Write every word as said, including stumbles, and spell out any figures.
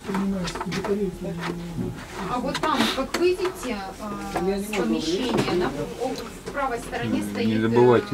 А вот там, как выйдете, э, с помещения, на, в правой стороне стоит... Не забывайте.